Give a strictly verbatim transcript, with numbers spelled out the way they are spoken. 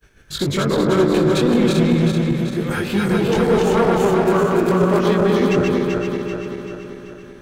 is concerned with whether it continues to be